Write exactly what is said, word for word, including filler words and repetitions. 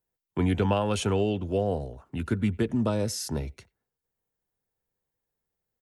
When you demolish an old wall, you could be bitten by a snake.